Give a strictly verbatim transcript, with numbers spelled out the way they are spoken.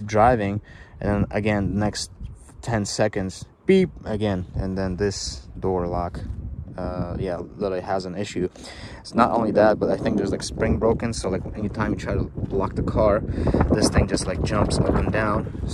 driving, and then again next ten seconds beep again, and then this door lock uh yeah literally has an issue. It's not only that, but I think there's like spring broken, so like anytime you try to lock the car, this thing just like jumps up and down.